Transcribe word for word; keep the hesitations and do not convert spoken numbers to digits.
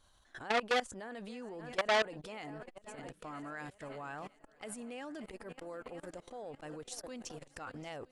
"I guess none of you will get out again," said the farmer after a while, as he nailed a bigger board over the hole by which Squinty had gotten out.